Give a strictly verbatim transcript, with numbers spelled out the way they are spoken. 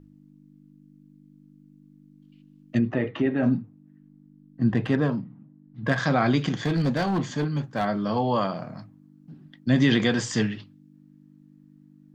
انت كده انت كده دخل عليك الفيلم ده والفيلم بتاع اللي هو نادي الرجال السري.